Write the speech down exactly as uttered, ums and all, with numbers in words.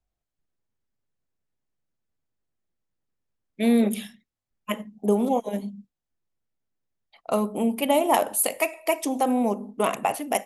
Ừ, à, đúng rồi. Ờ, cái đấy là sẽ cách cách trung tâm một đoạn, bạn sẽ phải